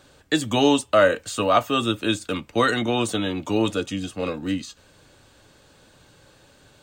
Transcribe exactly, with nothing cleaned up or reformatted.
It's goals. All right, so I feel as if it's important goals and then goals that you just want to reach.